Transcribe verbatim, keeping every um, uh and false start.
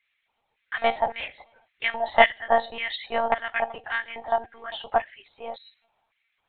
A més a més, hi ha una certa desviació de la vertical entre ambdues superfícies.